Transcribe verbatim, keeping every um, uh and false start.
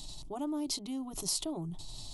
What am I to do with the stone?